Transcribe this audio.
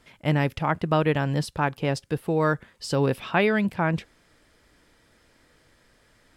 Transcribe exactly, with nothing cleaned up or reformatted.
And I've talked about it on this podcast before. So if hiring contractors